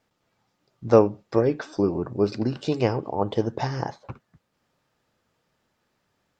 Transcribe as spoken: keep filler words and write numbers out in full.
The brake fluid was leaking out onto the path.